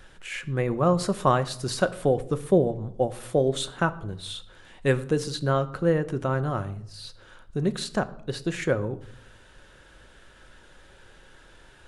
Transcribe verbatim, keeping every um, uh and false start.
which may well suffice to set forth the form of false happiness. If this is now clear to thine eyes, the next step is to show